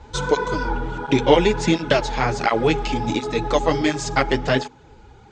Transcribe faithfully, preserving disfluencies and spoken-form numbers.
spoken. The only thing that has awakened is the government's appetite